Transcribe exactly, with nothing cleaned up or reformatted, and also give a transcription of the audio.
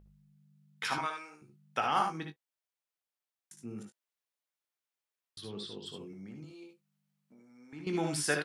kann man da mit so, so, so ein Mini, Minimum-Set